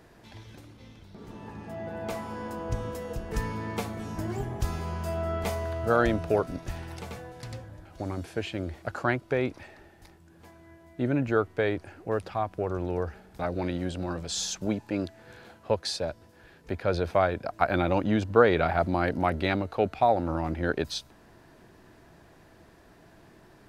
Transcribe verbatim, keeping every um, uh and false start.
Very important when I'm fishing a crankbait, even a jerkbait or a topwater lure. I want to use more of a sweeping hook set, because if I, and I don't use braid, I have my, my Gamma copolymer on here. It's